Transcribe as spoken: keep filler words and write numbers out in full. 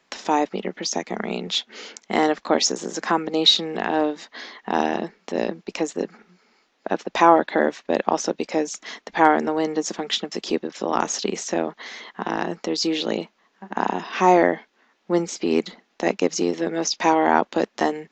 the five meter per second range. And of course, this is a combination of uh, the, because the of the power curve, but also because the power in the wind is a function of the cubic velocity. So uh, there's usually a higher wind speed that gives you the most power output than